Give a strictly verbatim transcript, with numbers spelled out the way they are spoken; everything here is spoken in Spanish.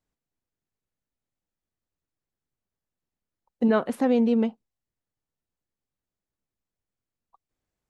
No, está bien, dime.